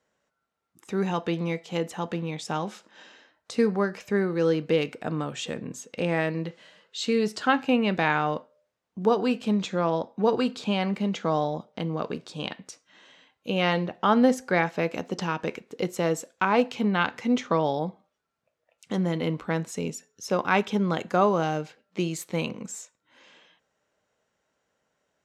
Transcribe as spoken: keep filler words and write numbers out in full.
through helping your kids, helping yourself to work through really big emotions. And she was talking about what we control, what we can control and what we can't. And on this graphic at the top, it, it says, I cannot control, and then in parentheses, so I can let go of these things.